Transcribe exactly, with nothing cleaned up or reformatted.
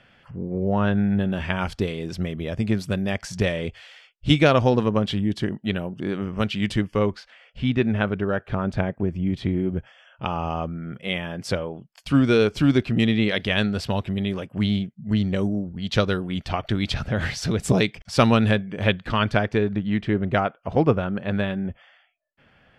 one and a half days, maybe. I think it was the next day. He got a hold of a bunch of YouTube, you know, a bunch of YouTube folks. He didn't have a direct contact with YouTube. Um, and so through the, through the community, again, the small community, like we, we know each other, we talk to each other. So it's like someone had, had contacted YouTube and got a hold of them. And then